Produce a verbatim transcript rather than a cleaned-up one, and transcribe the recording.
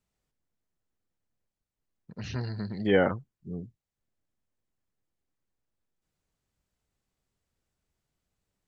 Yeah. Mm.